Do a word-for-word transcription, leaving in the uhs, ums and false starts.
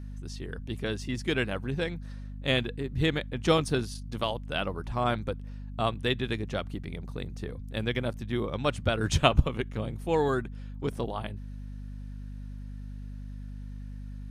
this year because he's good at everything, and him Jones has developed that over time, but um, they did a good job keeping him clean too, and they're gonna have to do a much better job of it going forward with the line.